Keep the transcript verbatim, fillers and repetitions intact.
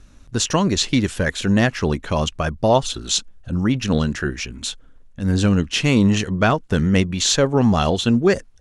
The strongest heat effects are naturally caused by bosses and regional intrusions, and the zone of change about them may be several miles in width.